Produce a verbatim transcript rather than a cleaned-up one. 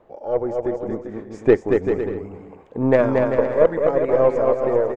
Always stick with me. Stick with me. Now, for everybody else out there